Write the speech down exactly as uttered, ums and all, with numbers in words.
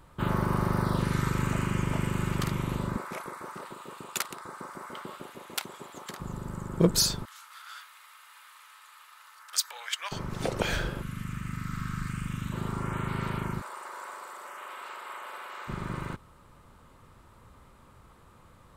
Ups. Was brauche ich noch?